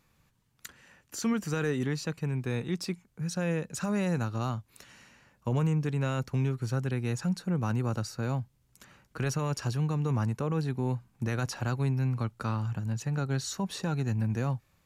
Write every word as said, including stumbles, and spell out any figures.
스물두 살에 일을 시작했는데 일찍 회사에 사회에 나가 어머님들이나 동료 교사들에게 상처를 많이 받았어요. 그래서 자존감도 많이 떨어지고 내가 잘하고 있는 걸까라는 생각을 수없이 하게 됐는데요.